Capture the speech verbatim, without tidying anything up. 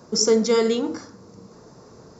messenger link.